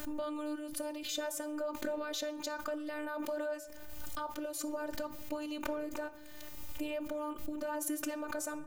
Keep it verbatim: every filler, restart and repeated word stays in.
बंगळुरूचो रिक्षा संघ प्रवाशांच्या कल्याणा परस आपलो सुवार्थ पयलीं पळयता तें पळोवन उदास दिसलें म्हाका सामकें.